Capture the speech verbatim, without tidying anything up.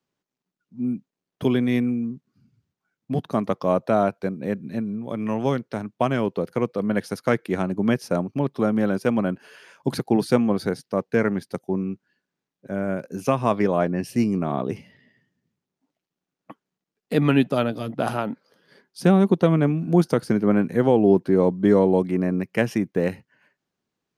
tuli niin mutkan takaa tämä, että en, en, en, en ole voinut tähän paneutua, että katsotaan meneekö tässä kaikki ihan niin kuin metsään, mutta mulle tulee mieleen semmoinen, onko se kuullut semmoisesta termistä kuin äh, zahavilainen signaali? En mä nyt ainakaan tähän. Se on joku tämmöinen, muistaakseni tämmöinen evoluutiobiologinen käsite,